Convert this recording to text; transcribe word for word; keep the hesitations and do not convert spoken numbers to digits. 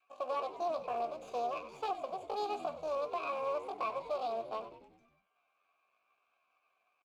Studiare chimica o medicina senza di iscriversi o chimica all'università di Firenze.